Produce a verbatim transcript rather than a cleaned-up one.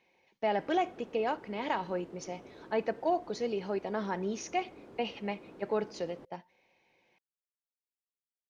Peale põletike ja akne ärahoidmise aitab kookosõli hoida naha niiske, pehme ja kortsudeta.